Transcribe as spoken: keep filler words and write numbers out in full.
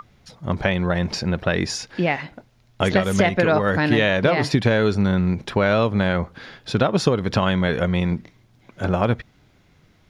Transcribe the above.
I'm paying rent in the place. Yeah. I got to make it, it work. Kind of, yeah, that yeah. was two thousand twelve now. So that was sort of a time, I, I mean, a lot of people